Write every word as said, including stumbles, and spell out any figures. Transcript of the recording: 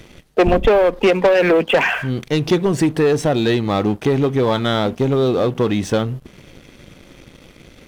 de mucho tiempo de lucha. ¿En qué consiste esa ley, Maru? ¿Qué es lo que van a, qué es lo que autorizan?